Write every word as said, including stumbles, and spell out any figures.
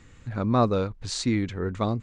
Her mother pursued her advantage.